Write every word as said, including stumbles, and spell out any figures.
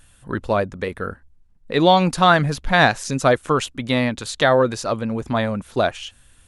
replied the baker. "A long time has passed since I first began to scour this oven with my own flesh.